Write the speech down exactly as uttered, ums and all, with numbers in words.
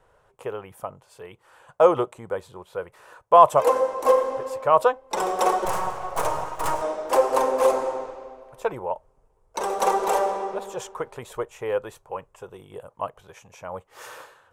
killerly fun to see. Oh, look, Cubase is auto-saving. Bartok, pizzicato. I tell you what, let's just quickly switch here at this point to the uh, mic position, shall we?